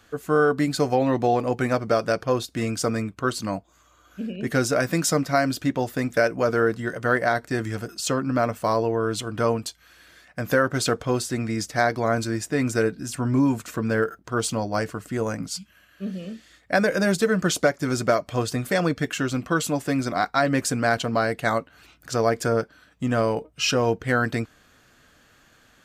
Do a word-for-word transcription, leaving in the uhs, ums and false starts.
for being so vulnerable and opening up about that post being something personal. Mm-hmm. Because I think sometimes people think that whether you're very active, you have a certain amount of followers or don't, and therapists are posting these taglines or these things, that it is removed from their personal life or feelings. Mm-hmm. And, there, and there's different perspectives about posting family pictures and personal things. And I, I mix and match on my account because I like to, you know, show parenting.